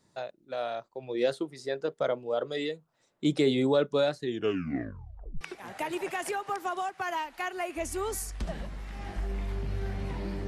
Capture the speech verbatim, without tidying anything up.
las comodidades suficientes para mudarme bien y que yo igual pueda seguir ahí. Calificación, por favor, para Carla y Jesús.